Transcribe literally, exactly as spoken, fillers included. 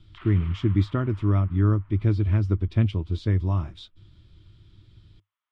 Screening should be started throughout Europe because it has the potential to save lives.